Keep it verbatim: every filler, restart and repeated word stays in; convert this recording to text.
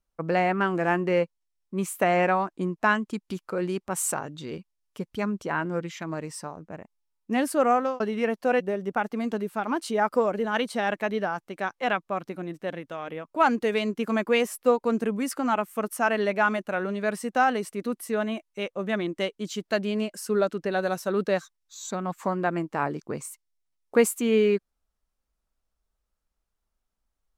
problema, un grande mistero in tanti piccoli passaggi che pian piano riusciamo a risolvere. Nel suo ruolo di direttore del Dipartimento di Farmacia coordina ricerca, didattica e rapporti con il territorio. Quanto eventi come questo contribuiscono a rafforzare il legame tra l'università, le istituzioni e ovviamente i cittadini sulla tutela della salute? Sono fondamentali questi. Questi